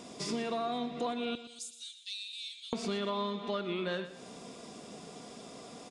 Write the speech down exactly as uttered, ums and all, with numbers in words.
صراط المستقيم صراط الذين